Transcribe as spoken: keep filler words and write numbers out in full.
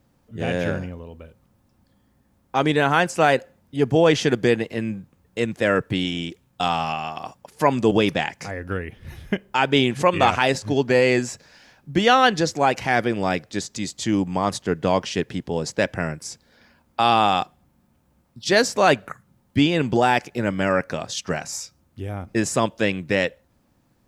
yeah. that journey a little bit. I mean, in hindsight, your boy should have been in in therapy uh, from the way back. I agree. I mean, from yeah. the high school days, beyond just like having like just these two monster dog shit people as step parents, uh, just like being black in America stress. Yeah, is something that